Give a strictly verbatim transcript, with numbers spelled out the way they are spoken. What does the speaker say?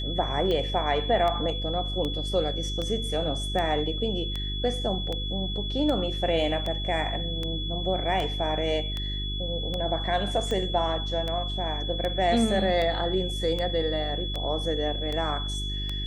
vai e fai, però mettono appunto solo a disposizione ostelli, quindi questo un po', un pochino mi frena perché mh, non vorrei fare u- una vacanza selvaggia, no? Cioè dovrebbe Mm. essere all'insegna del riposo e del relax.